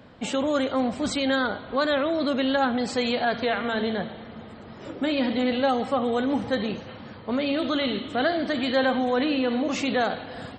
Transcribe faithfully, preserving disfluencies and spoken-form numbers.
من شرور أنفسنا ونعوذ بالله من سيئات أعمالنا، من يهده الله فهو المهتدي ومن يضلل فلن تجد له وليا مرشدا.